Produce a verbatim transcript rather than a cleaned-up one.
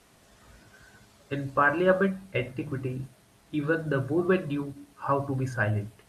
In Parliament antiquity, even the movement knew how to be silent.